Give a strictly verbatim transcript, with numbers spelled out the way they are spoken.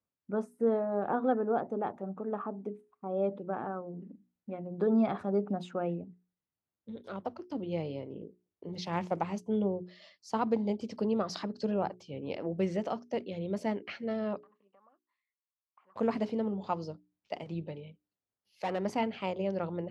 بس أغلب الوقت لأ، كان كل حد في حياته بقى و يعني الدنيا أخدتنا شوية. إمم، أعتقد طبيعي يعني، مش عارفة باحس إنه صعب إن أنتِ تكوني مع صحابِك طول الوقت يعني، وبالذات أكتر يعني مثلًا إحنا وأنا في الجامعة كل واحدة فينا من محافظة تقريبًا يعني، فأنا مثلًا حاليًا رغم إن